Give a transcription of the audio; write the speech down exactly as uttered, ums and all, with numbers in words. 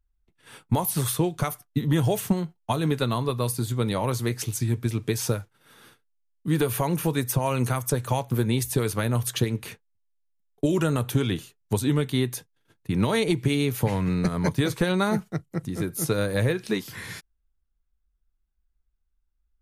Macht es doch so, kauft, wir hoffen alle miteinander, dass das über den Jahreswechsel sich ein bisschen besser wieder fangt vor die Zahlen, kauft euch Karten für nächstes Jahr als Weihnachtsgeschenk. Oder natürlich, was immer geht, die neue E P von äh, Matthias Kellner, die ist jetzt äh, erhältlich.